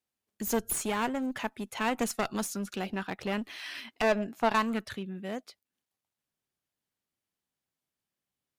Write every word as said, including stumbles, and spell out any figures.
sozialem Kapital, das Wort musst du uns gleich noch erklären, ähm, vorangetrieben wird?